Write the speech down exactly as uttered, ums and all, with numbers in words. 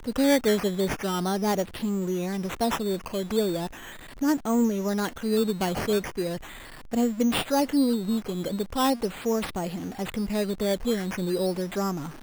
The characters of this drama, that of King Lear, and especially of Cordelia, not only were not created by Shakespeare, but have been strikingly weakened and deprived of force by him as compared with their appearance in the older drama.